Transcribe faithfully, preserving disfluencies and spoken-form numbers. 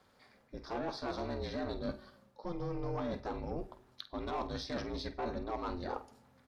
Il traverse la zone indigène de Kununuetamo, au nord du siège municipal de Normandia.